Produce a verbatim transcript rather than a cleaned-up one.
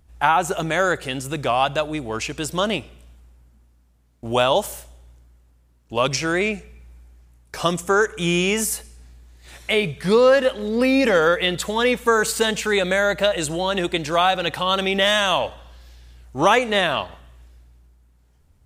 As Americans, the god that we worship is money. Wealth, luxury, comfort, ease. A good leader in twenty-first century America is one who can drive an economy now, right now.